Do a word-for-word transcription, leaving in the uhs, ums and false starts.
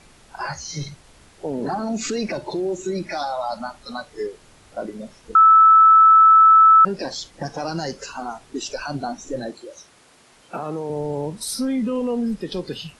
足、うん、軟水か硬水かはなんとなくありますけど、なんか引っかからないかなってしか判断してない気がする。あのー、水道の水ってちょっと引っ